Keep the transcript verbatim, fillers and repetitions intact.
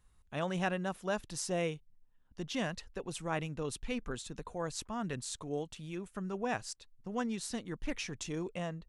I only had enough left to say, "The gent that was writing those papers to the correspondence school to you from the West, the one you sent your picture to, and